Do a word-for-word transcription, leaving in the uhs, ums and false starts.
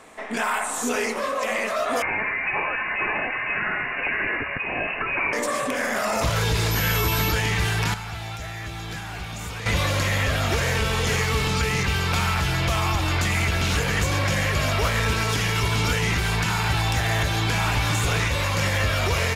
Not sleep and